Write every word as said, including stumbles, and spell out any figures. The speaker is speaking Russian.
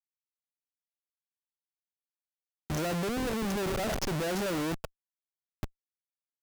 Забыла разве, как тебя зовут?